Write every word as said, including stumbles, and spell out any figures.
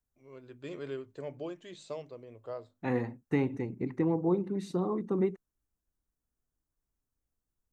Ele, é bem, ele tem uma boa intuição também, no caso. É, tem, tem. Ele tem uma boa intuição e também